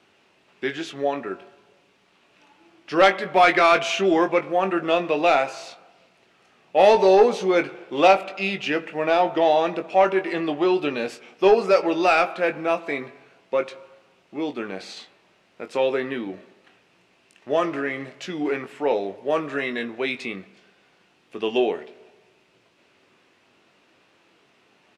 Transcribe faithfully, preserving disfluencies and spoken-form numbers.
They just wondered. Directed by God, sure, but wondered nonetheless. All those who had left Egypt were now gone, departed in the wilderness. Those that were left had nothing but wilderness. That's all they knew. Wandering to and fro, wondering and waiting for the Lord.